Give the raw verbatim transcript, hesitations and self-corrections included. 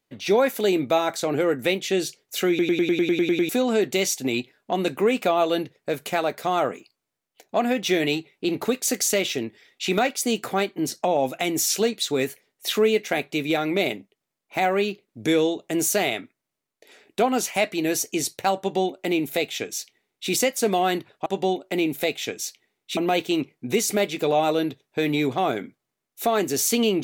joyfully embarks on her adventures through fulfill her destiny on the Greek island of Kalakairi. On her journey, in quick succession, she makes the acquaintance of and sleeps with three attractive young men, Harry, Bill and Sam. Donna's happiness is palpable and infectious. She sets her mind palpable and infectious. She's on making this magical island her new home, finds a singing